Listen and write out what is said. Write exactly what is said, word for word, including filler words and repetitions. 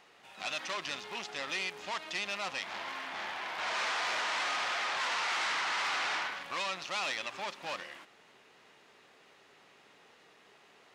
And the Trojans boost their lead fourteen to nothing. Bruins rally in the fourth quarter.